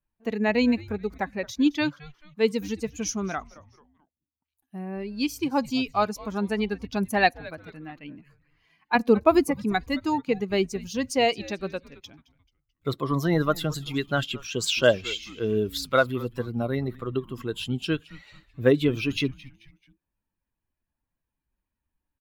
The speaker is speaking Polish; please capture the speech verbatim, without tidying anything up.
weterynaryjnych produktach leczniczych wejdzie w życie w przyszłym roku. Jeśli chodzi o rozporządzenie dotyczące leków weterynaryjnych. Artur, powiedz, jaki ma tytuł, kiedy wejdzie w życie i czego dotyczy. Rozporządzenie dwa tysiące dziewiętnaście przez sześć w sprawie weterynaryjnych produktów leczniczych wejdzie w życie